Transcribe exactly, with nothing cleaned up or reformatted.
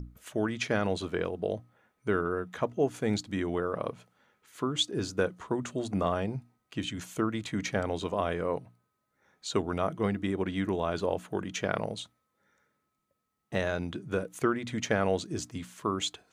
forty channels available. There are a couple of things to be aware of. First is that Pro Tools nine gives you thirty-two channels of I O. So we're not going to be able to utilize all forty channels. And that thirty-two channels is the first